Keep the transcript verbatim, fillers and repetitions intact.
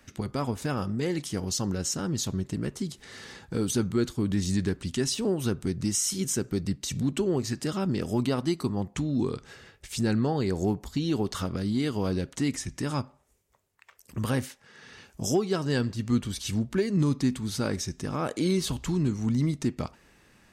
Je pourrais pas refaire un mail qui ressemble à ça, mais sur mes thématiques. Euh, ça peut être des idées d'applications, ça peut être des sites, ça peut être des petits boutons, et cetera. Mais regardez comment tout, euh, finalement, est repris, retravaillé, réadapté, et cetera. Bref, regardez un petit peu tout ce qui vous plaît, notez tout ça, et cetera. Et surtout, ne vous limitez pas.